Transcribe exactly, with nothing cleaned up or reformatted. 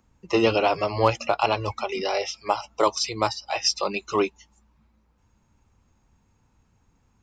Este diagrama muestra a las localidades más próximas a Stony Creek.